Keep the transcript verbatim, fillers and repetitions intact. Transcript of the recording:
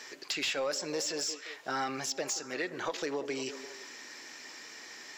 to show us, and this is um, has been submitted, and hopefully will be